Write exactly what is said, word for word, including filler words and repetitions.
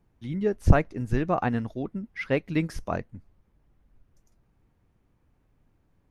Die Linie zeigt in Silber einen roten Schräglinksbalken.